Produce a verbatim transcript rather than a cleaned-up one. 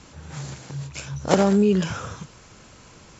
рамиль